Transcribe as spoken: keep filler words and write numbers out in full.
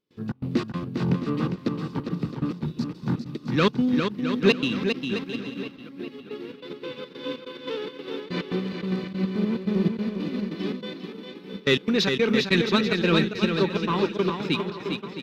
Load, load, load, play, play, play. El lunes a viernes el Juan del noventa y cinco coma ocho.